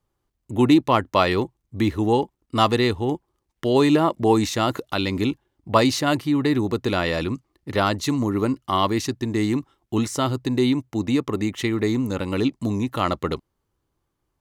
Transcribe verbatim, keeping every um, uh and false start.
ഗുഡി പാഡ്പായോ, ബിഹുവോ, നവരേഹ്ഓ, പോയ്ല ബൊയിശാഖ് അല്ലെങ്കിൽ ബൈശാഖിയുടെ രൂപത്തിലായാലും രാജ്യം മുഴുവൻ ആവേശത്തിന്റെയും ഉത്സാഹത്തിന്റെയും പുതിയ പ്രതീക്ഷയുടെയും നിറങ്ങളിൽ മുങ്ങിക്കാണപ്പെടും.